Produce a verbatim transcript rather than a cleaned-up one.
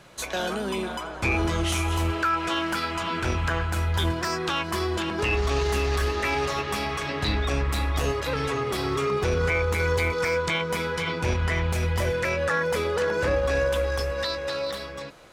Stanno in